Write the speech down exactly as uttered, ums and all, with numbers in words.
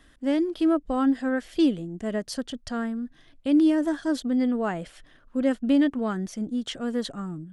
Then came upon her a feeling that at such a time any other husband and wife would have been at once in each other's arms.